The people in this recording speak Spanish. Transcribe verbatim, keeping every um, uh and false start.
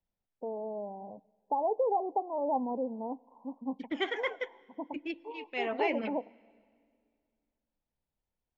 Eh, Sabes que igualito me voy a morir, ¿no? Sí, pero bueno,